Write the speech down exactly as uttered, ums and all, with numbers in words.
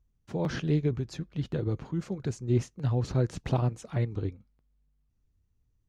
Vorschläge bezüglich der Überprüfung des nächsten Haushaltsplans einbringen.